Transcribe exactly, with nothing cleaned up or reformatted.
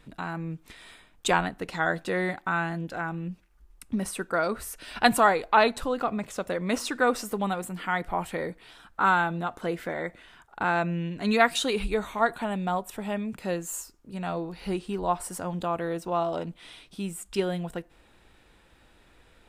um, Janet the character and um, Mister Gross. And sorry, I totally got mixed up there. Mister Gross is the one that was in Harry Potter, um, not Playfair. Um, and you actually, your heart kind of melts for him because, you know, he, he lost his own daughter as well, and he's dealing with like